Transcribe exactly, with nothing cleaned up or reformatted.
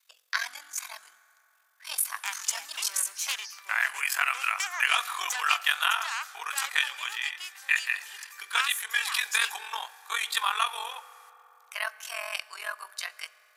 아는 사람은 회사 부장님이셨습니다. 아이고 이 사람들아, 내가 그걸 몰랐겠나? 모른 척 해준 거지. 끝까지 비밀시킨 내 공로 그거 잊지 말라고. 그렇게 우여곡절 끝